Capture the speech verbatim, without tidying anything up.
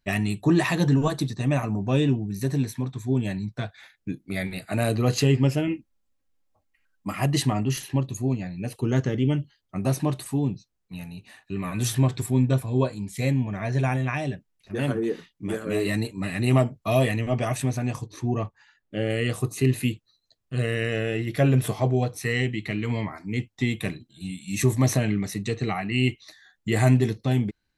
يعني كل حاجه دلوقتي بتتعمل على الموبايل وبالذات السمارت فون. يعني انت، يعني انا دلوقتي شايف مثلا ما حدش ما عندوش سمارت فون. يعني الناس كلها تقريبا عندها سمارت فونز. يعني اللي ما عندوش سمارت فون ده فهو انسان منعزل عن العالم دي تماما. حقيقة، دي ما ما- حقيقة. يعني ما يعني ما اه يعني ما بيعرفش مثلا ياخد صورة، آه ياخد سيلفي، آه يكلم صحابه واتساب، يكلمهم على النت، يكل- ي- يشوف مثلا المسجات اللي عليه، يهندل التايم